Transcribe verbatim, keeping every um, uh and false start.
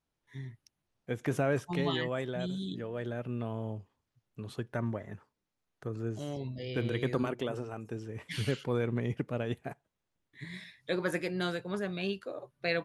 Es que sabes ¿Cómo qué, yo bailar, yo así? bailar no, no soy tan bueno. Entonces tendré que Hombre, tomar clases antes de, de poderme ir para allá. lo que pasa es que no sé cómo es en México, pero